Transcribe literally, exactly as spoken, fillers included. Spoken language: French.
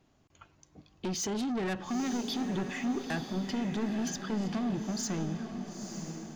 Il s'agit de la première équipe depuis à compter deux vice-présidents du Conseil.